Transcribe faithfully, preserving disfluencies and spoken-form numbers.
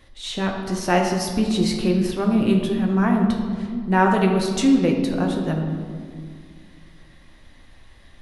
Sharp, decisive speeches came thronging into her mind, now that it was too late to utter them.